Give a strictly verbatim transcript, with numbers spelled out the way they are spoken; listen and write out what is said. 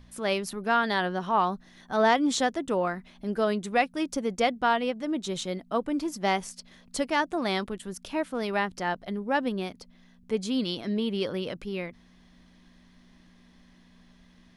slaves were gone out of the hall, Aladdin shut the door, and going directly to the dead body of the magician, opened his vest, took out the lamp which was carefully wrapped up, and rubbing it, the genie immediately appeared.